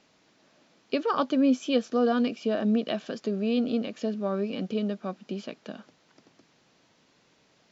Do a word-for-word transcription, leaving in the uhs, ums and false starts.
it will ultimately see a slowdown next year amid efforts to rein in excess borrowing and tame the property sector